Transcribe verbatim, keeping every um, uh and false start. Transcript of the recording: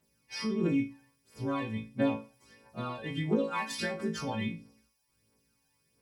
truly thriving. Now, uh, if you will, Acts chapter twenty.